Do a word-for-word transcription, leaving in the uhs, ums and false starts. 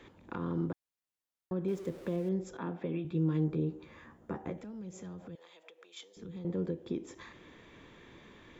Um, but nowadays the parents are very demanding. But I tell myself when I have the patience to handle the kids,